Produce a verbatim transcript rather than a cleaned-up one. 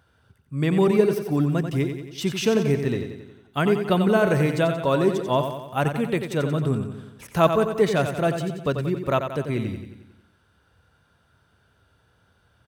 Memorial स्कूलमध्ये शिक्षण घेतले आणि कमला रहेजा कॉलेज ऑफ आर्किटेक्चरमधून स्थापत्यशास्त्राची पदवी प्राप्त केली.